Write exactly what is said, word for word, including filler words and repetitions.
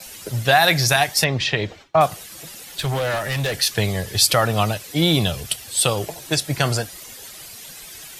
that exact same shape up to where our index finger is starting on an E note. So this becomes an